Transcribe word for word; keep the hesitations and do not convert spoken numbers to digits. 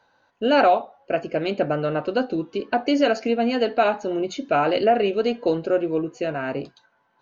Larò, praticamente abbandonato da tutti, attese alla scrivania del palazzo municipale l'arrivo dei contro-rivoluzionari.